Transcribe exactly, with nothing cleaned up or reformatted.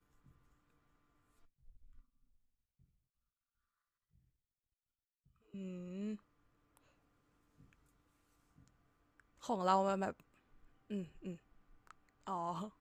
อืมของเรามันแบบอืมอืมอ๋อ